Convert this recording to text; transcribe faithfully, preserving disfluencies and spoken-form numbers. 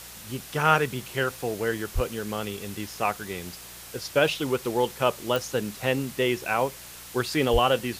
you gotta be careful where you're putting your money in these soccer games, especially with the World Cup less than ten days out. We're seeing a lot of these